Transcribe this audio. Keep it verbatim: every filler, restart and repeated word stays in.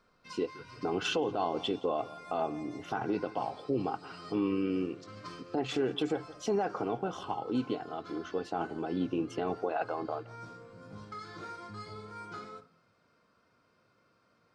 且能受到这个嗯法律的保护嘛，嗯，但是就是现在可能会好一点了，比如说像什么议定监护呀等等。